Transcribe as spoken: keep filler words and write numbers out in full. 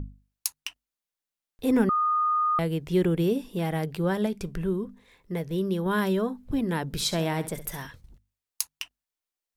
Ĩno nĩ ya gĩthiũrũrĩ ya rangi wa light blue na thĩinĩ wayo kwĩna mbica ya njata.